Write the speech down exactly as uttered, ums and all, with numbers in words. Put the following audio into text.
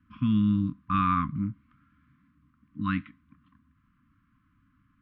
whole, um, like,